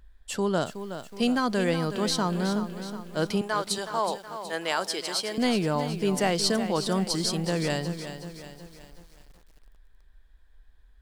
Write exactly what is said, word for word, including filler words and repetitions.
出了听到的人有多少呢？而听到之后能了解这些内容并在生活中执行的人